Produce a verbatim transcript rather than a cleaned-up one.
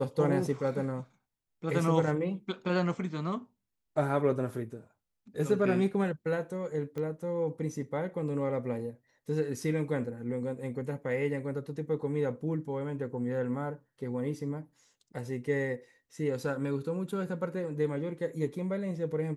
Tostones así, Uf, plátano. Ese plátano, para mí, pl- plátano frito, ¿no? ajá, plátano frito. Ese Ok. para mí es como el plato, el plato principal cuando uno va a la playa. Entonces, sí lo encuentras, lo encuent- encuentras paella, encuentras todo tipo de comida, pulpo, obviamente, comida del mar, que es buenísima. Así que, sí, o sea, me gustó mucho esta parte de Mallorca. Y aquí en Valencia, por ejemplo,